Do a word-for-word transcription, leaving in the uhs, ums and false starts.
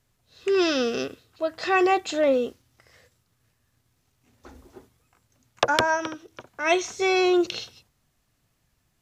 Hmm, what kind of drink? Um, I think